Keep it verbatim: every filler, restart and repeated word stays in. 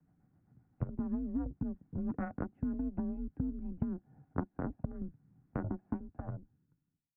The reason is we are actually doing two major assessments at the same time.